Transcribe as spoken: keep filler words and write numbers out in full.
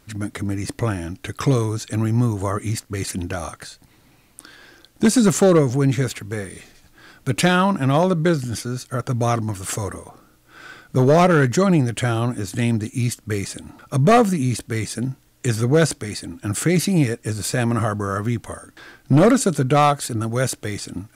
Management Committee's plan to close and remove our East Basin docks. This is a photo of Winchester Bay. The town and all the businesses are at the bottom of the photo. The water adjoining the town is named the East Basin. Above the East Basin is the West Basin, and facing it is the Salmon Harbor R V Park. Notice that the docks in the West Basin